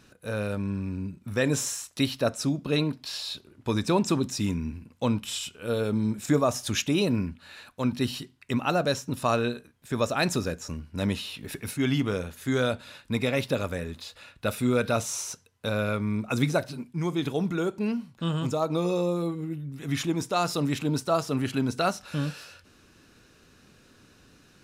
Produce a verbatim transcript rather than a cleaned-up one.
ähm, wenn es dich dazu bringt, Position zu beziehen und ähm, für was zu stehen und dich im allerbesten Fall für was einzusetzen, nämlich für Liebe, für eine gerechtere Welt, dafür, dass, ähm, also wie gesagt, nur wild rumblöken mhm. und sagen, oh, wie schlimm ist das und wie schlimm ist das und wie schlimm ist das. Mhm.